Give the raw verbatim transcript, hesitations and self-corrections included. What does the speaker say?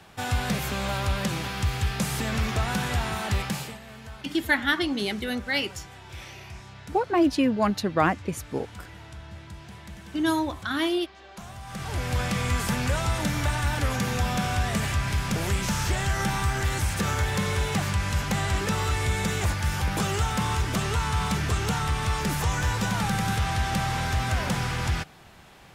Thank you for having me. I'm doing great. What made you want to write this book? You know, I...